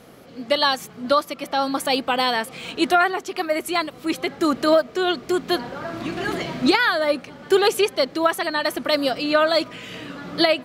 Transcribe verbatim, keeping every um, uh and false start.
de las doce que estábamos ahí paradas, y todas las chicas me decían, fuiste tú, tú, tú, tú, tú. You built it. Yeah, like, tú lo hiciste, tú vas a ganar ese premio. Y yo, like, like,